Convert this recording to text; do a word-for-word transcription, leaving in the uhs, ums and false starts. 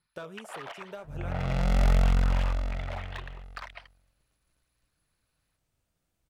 तव्हीं सोचींदा भला